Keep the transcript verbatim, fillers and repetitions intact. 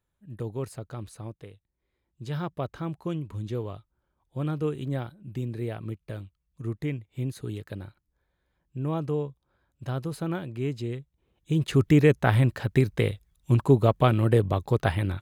ᱰᱚᱜᱚᱨ ᱥᱟᱠᱟᱢ ᱥᱟᱶᱛᱮ ᱡᱟᱦᱟᱸ ᱯᱟᱛᱷᱟᱢ ᱠᱚᱧ ᱵᱷᱩᱸᱡᱟᱹᱣᱟ ᱚᱱᱟ ᱫᱚ ᱤᱧᱟᱹᱜ ᱫᱤᱱ ᱨᱮᱭᱟᱜ ᱢᱤᱫᱴᱟᱝ ᱨᱩᱴᱤᱱ ᱦᱤᱸᱥ ᱦᱩᱭ ᱟᱠᱟᱱᱟ ᱾ ᱱᱚᱶᱟ ᱫᱚ ᱫᱷᱟᱫᱚᱥᱟᱱᱟᱜ ᱜᱮ ᱡᱮ ᱤᱧ ᱪᱷᱩᱴᱤ ᱨᱮ ᱛᱟᱦᱮᱱ ᱠᱷᱟᱹᱛᱤᱨᱛᱮ ᱩᱱᱠᱩ ᱜᱟᱯᱟ ᱱᱚᱸᱰᱮ ᱵᱟᱠᱚ ᱛᱟᱦᱮᱱᱟ ᱾